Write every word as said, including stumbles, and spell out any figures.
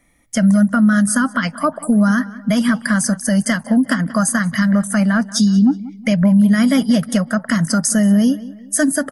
จำนวนประมาณยี่สิบปลายครอบครัวได้รับค่าชดเชยจากโครงการก่อสร้างทางรถไฟลาวจีนแต่บ่มีรายละเอียดเกี่ยวกับการชดเชยซึ่ง